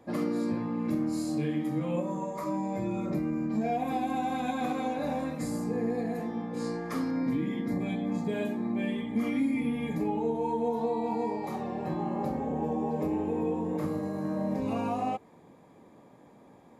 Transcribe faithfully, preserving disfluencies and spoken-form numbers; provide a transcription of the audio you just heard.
Señor, accept, be cleansed and make me whole.